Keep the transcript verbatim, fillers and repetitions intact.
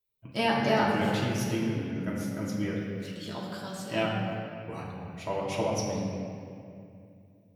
Ja, N ja. NFTs Ding, ganz ganz weird. Finde ich auch krass, ja. Ja. Boah, Schauer Schauer zu mich.